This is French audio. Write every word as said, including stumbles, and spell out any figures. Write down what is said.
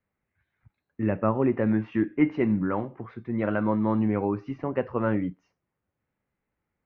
La parole est à Monsieur Étienne Blanc, pour soutenir l'amendement numéro six cent quatre-vingt-huit.